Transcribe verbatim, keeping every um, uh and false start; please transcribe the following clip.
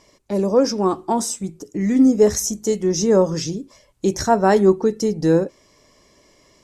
Elle rejoint ensuite l'Université de Géorgie et travaille aux côtés de